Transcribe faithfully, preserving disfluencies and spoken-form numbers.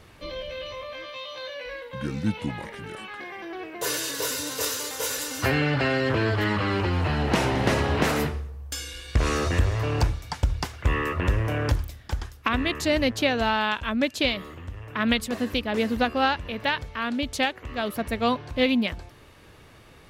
Gelditu makinak. Ametsen etxea da, ametxe. Amets batetik abiatutakoa eta ametsak gauzatzeko egina.